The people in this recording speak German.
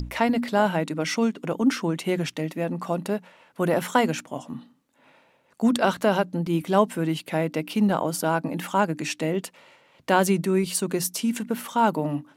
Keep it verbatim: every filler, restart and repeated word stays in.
keine Klarheit über Schuld oder Unschuld hergestellt werden konnte, wurde er freigesprochen. Gutachter hatten die Glaubwürdigkeit der Kinderaussagen in Frage gestellt, da sie durch suggestive Befragung